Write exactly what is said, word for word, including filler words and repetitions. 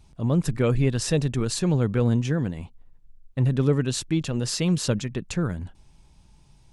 A month ago he had assented to a similar bill in Germany, and had delivered a speech on the same subject at Turin.